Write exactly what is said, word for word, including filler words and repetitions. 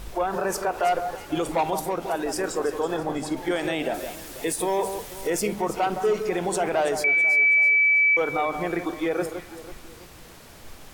puedan rescatar y los podamos fortalecer, sobre todo en el municipio de Neira. Esto es importante y queremos agradecer al gobernador Henry Gutiérrez